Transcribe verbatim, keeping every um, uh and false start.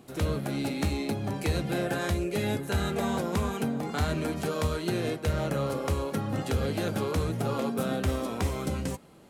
توی که برنگ تنان هنو جای درا جای هدا بلان